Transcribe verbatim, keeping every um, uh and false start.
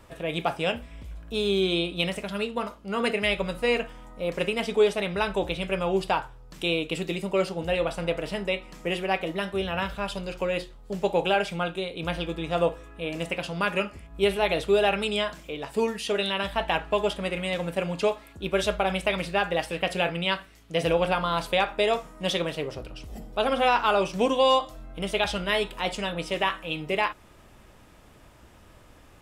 tercera equipación. Y, y en este caso a mí, bueno, no me termina de convencer. eh, Pretinas y cuello están en blanco, que siempre me gusta que, que se utilice un color secundario bastante presente. Pero es verdad que el blanco y el naranja son dos colores un poco claros, y, mal que, y más el que he utilizado eh, en este caso Macron. Y es verdad que el escudo de la Arminia, el azul sobre el naranja, tampoco es que me termine de convencer mucho. Y por eso para mí esta camiseta de las tres que ha hecho la Arminia, desde luego es la más fea, pero no sé qué pensáis vosotros. Pasamos ahora al Augsburgo. En este caso Nike ha hecho una camiseta entera